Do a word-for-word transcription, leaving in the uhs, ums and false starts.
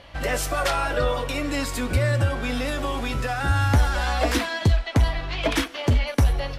Desperado, in this together we live or we die.